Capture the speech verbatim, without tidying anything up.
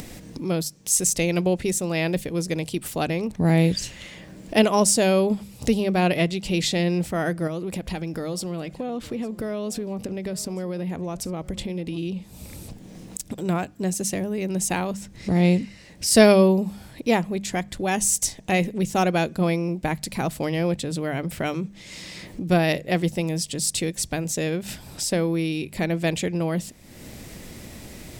most sustainable piece of land if it was going to keep flooding. Right. And also thinking about education for our girls. We kept having girls, and we're like, well, if we have girls, we want them to go somewhere where they have lots of opportunity, not necessarily in the South. Right. So, yeah, we trekked west. I, we thought about going back to California, which is where I'm from, but everything is just too expensive. So we kind of ventured north